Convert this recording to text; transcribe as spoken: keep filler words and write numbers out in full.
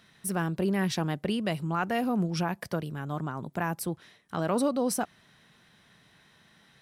vám prinášame príbeh mladého muža, ktorý má normálnu prácu, ale rozhodol sa